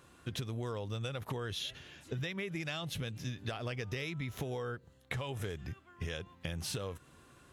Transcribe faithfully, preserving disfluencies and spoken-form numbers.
to the world. And then, of course, they made the announcement like a day before COVID hit. And so